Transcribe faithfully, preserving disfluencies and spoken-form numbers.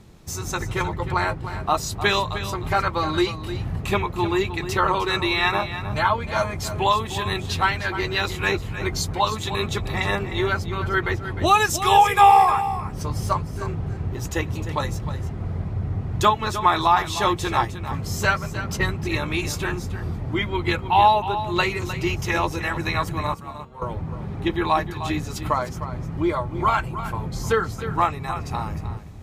At a chemical plant, a spill, some kind of a leak, chemical leak in Terre Haute, Indiana. Now we got an explosion in China again yesterday, an explosion in Japan, U S military base. What is going on? So something is taking place. Don't miss my live show tonight from seven to ten P M Eastern. We will get all the latest details and everything else going on around the world. Give your life to Jesus Christ. We are running, folks, seriously running out of time.